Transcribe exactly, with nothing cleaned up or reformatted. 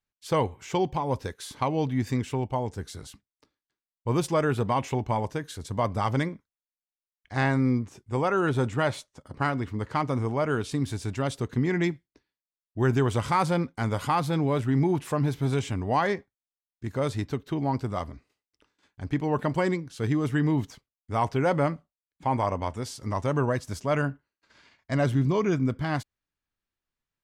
So, Shul Politics. How old do you think Shul Politics is? Well, this letter is about Shul Politics. It's about davening. And the letter is addressed, apparently from the content of the letter, it seems it's addressed to a community where there was a chazan, and the chazan was removed from his position. Why? Because he took too long to daven. And people were complaining, so he was removed. The Alter Rebbe found out about this, and the Alter Rebbe writes this letter. And as we've noted in the past,